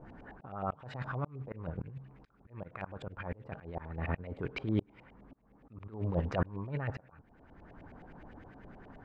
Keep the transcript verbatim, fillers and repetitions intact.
เอ่อ เขาใช้คำว่ามันเป็นเหมือน เป็นเหมือนการผจญภัยด้วยจักรยานนะครับ ในจุดที่ ดูเหมือนจะไม่น่าจะ